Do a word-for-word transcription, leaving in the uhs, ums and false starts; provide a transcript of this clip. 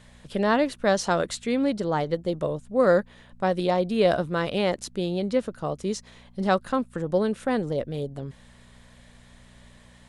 I cannot express how extremely delighted they both were by the idea of my aunt's being in difficulties, and how comfortable and friendly it made them.